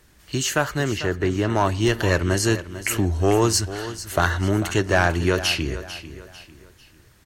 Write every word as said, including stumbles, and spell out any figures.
هیچ وقت نمیشه به یه ماهی قرمز تو حوض فهموند که دریا چیه.